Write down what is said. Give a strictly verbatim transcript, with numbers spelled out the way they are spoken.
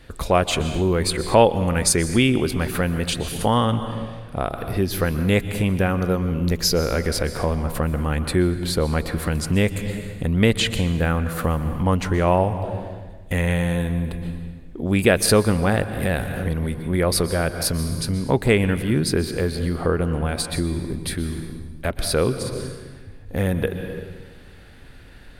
Clutch and Blue Oyster Cult. And when I say we, it was my friend Mitch LaFawn. Uh, his friend Nick came down with them. Nick's, a, I guess I'd call him a friend of mine too. So my two friends Nick and Mitch came down from Montreal, and we got soaking wet. Yeah, I mean, we, we also got some, some okay interviews, as as you heard on the last two two episodes, and